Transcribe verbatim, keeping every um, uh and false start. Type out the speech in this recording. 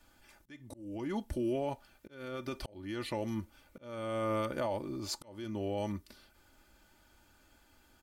Det går jo på eh, detaljer som, eh, ja, skal vi nå